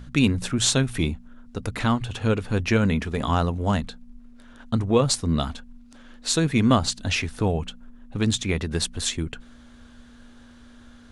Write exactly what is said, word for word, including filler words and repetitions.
been through Sophie that the Count had heard of her journey to the Isle of Wight. And worse than that, Sophie must, as she thought, have instigated this pursuit.